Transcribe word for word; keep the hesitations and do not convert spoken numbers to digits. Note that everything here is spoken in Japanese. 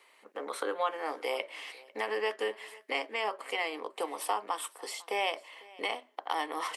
でもそれもあれなので、なるべくね迷惑かけないようにも今日もさマスクしてね、あの